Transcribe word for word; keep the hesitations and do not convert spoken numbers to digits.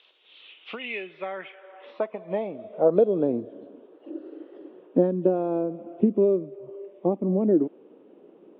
Free is our second name, our middle name. And uh, people have often wondered,